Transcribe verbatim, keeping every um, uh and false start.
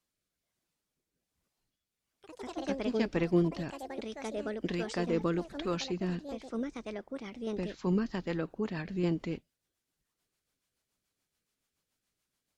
Aquella pregunta, rica de voluptuosidad, rica de voluptuosidad perfumada de locura ardiente, perfumada de locura ardiente,